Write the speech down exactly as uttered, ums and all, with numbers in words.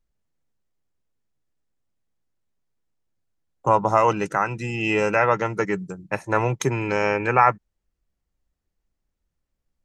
طب هقول لك عندي لعبة جامدة جدا. احنا ممكن آه، نلعب.